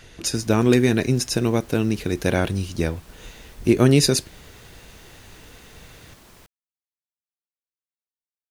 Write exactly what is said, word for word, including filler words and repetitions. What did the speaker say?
se zdánlivě neinscenovatelných literárních děl. I oni se